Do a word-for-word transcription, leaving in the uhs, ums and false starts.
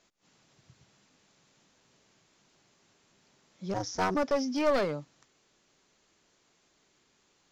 Я сам это сделаю!